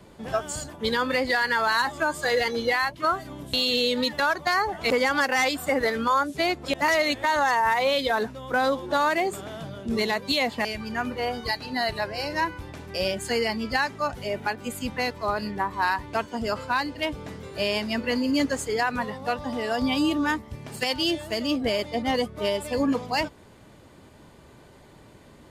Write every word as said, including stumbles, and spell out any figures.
Mi nombre es Joana Basso, soy de Anillaco y mi torta se llama Raíces del Monte, que está dedicado a ellos, a los productores de la tierra. Eh, mi nombre es Janina de la Vega, eh, soy de Anillaco, eh, participé con las uh, tortas de hojaldre. Eh, mi emprendimiento se llama Las Tortas de Doña Irma. Feliz, feliz de tener este segundo puesto.